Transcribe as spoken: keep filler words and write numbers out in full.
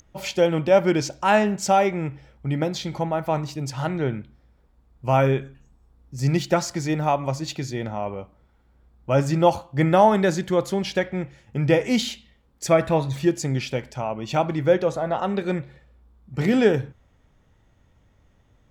aufstellen und der würde es allen zeigen und die Menschen kommen einfach nicht ins Handeln, weil sie nicht das gesehen haben, was ich gesehen habe. Weil sie noch genau in der Situation stecken, in der ich zwanzig vierzehn gesteckt habe. Ich habe die Welt aus einer anderen Brille